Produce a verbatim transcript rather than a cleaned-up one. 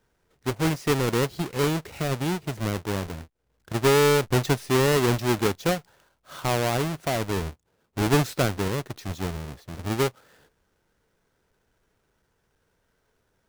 홀리스의 노래 He Ain't Heavy, He's My Brother. 그리고 벤처스의 연주곡이었죠. Hawaii Five, 오공수단의 그 주제곡이었습니다. 그리고